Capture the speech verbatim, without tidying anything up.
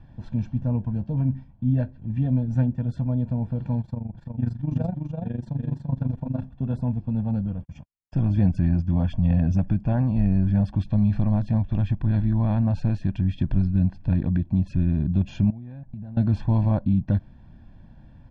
w szpitalu powiatowym i jak wiemy, zainteresowanie tą ofertą są, są, jest duże, duże. Są, są telefony, które są wykonywane do ratusza. Coraz więcej jest właśnie zapytań w związku z tą informacją, która się pojawiła na sesji. Oczywiście prezydent tej obietnicy dotrzymuje i danego słowa i tak